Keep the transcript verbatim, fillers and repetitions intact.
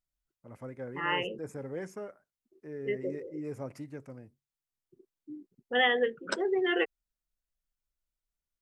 a la fábrica de vino, de, de cerveza eh, de y, de, y de salchichas también. Para las salchichas de la